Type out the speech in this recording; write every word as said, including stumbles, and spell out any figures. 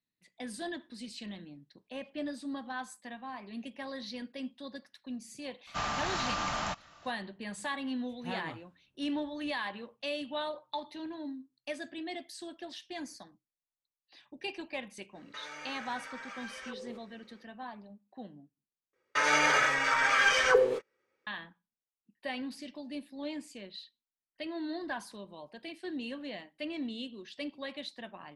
a zona de posicionamento é apenas uma base de trabalho em que aquela gente tem toda que te conhecer. Aquela gente, quando pensar em imobiliário, ah. imobiliário é igual ao teu nome. És a primeira pessoa que eles pensam. O que é que eu quero dizer com isto? É a base para tu conseguires desenvolver o teu trabalho. Como? Ah, tem um círculo de influências. Tem um mundo à sua volta. Tem família, tem amigos, tem colegas de trabalho.